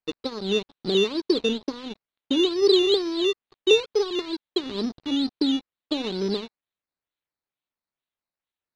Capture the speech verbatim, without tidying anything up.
ก่อนเนี่ยมาเล่าสู่กันฟังน้องรู้ไหมเมื่อประมาณสามพันปีก่อนเลยนะ